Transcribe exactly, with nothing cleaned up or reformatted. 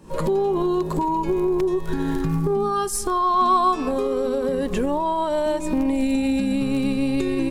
Cuckoo, the summer draweth near.